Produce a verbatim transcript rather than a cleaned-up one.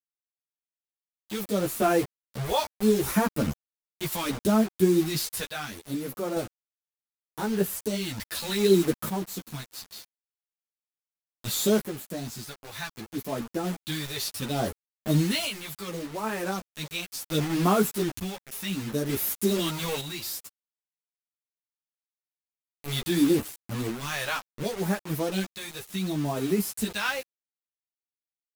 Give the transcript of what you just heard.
You've got to say, what will happen if I don't do this today? And you've got to understand clearly the consequences, the circumstances that will happen if I don't do this today. And then you've got to weigh it up against the most important thing that is still on your list. And you do this, and you weigh it up. What will happen if I don't do the thing on my list today?